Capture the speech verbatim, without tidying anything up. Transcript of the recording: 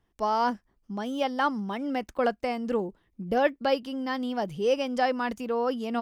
ಅಪ್ಪಾ! ಮೈಯೆಲ್ಲ ಮಣ್ಣ್ ಮೆತ್ಕೊಳತ್ತೆ ಅಂದ್ರೂ ಡರ್ಟ್ ಬೈಕಿಂಗ್‌ನ ನೀವ್ ಅದ್ಹೇಗ್ ಎಂಜಾಯ್ ಮಾಡ್ತೀರೋ ಏನೋ!